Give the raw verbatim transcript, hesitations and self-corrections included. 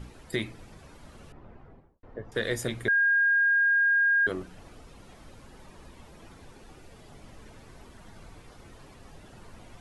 Sí, este es el que funciona.